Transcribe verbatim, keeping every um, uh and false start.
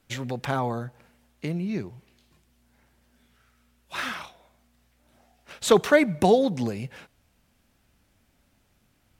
immeasurable power in you. Wow. So pray boldly.